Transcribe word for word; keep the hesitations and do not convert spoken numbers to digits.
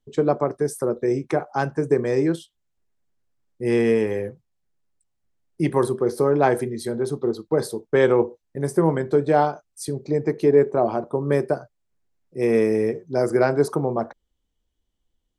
mucho la parte estratégica antes de medios. Eh, y por supuesto la definición de su presupuesto, pero en este momento ya si un cliente quiere trabajar con Meta, eh, las grandes como Mac